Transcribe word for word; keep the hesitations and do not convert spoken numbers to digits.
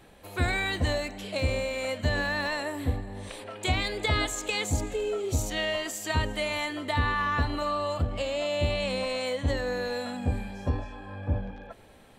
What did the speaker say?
For the keder, den der skal spises, og den der må ædes.